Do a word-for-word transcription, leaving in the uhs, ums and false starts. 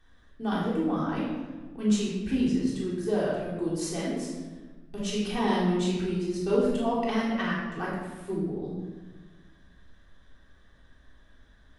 Neither do I, when she pleases to exert her good sense, but she can, when she pleases, both talk and act like a fool.